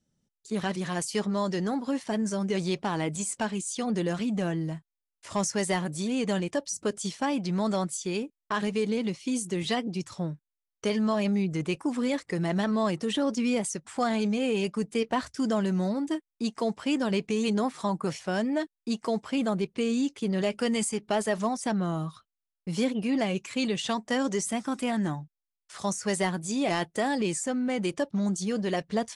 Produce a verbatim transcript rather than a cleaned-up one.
qui ravira sûrement de nombreux fans endeuillés par la disparition de leur idole. Françoise Hardy est dans les tops Spotify du monde entier, a révélé le fils de Jacques Dutronc. Tellement ému de découvrir que ma maman est aujourd'hui à ce point aimée et écoutée partout dans le monde, y compris dans les pays non francophones, y compris dans des pays qui ne la connaissaient pas avant sa mort. Virgule a écrit le chanteur de cinquante et un ans. Françoise Hardy a atteint les sommets des tops mondiaux de la plateforme